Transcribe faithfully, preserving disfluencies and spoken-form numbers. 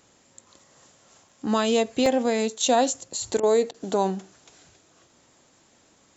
моя первая часть строит дом